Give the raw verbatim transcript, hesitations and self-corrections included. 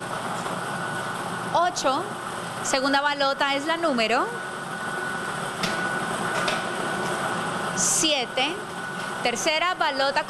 ocho. Segunda balota es la número siete. Tercera balota